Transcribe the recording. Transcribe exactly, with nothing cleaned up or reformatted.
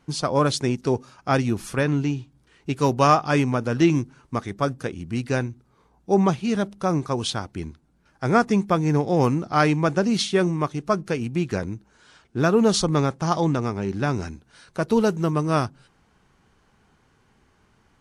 sa oras na ito, are you friendly? Ikaw ba ay madaling makipagkaibigan o mahirap kang kausapin? Ang ating Panginoon ay madali siyang makipagkaibigan, lalo na sa mga taong nangangailangan, katulad ng mga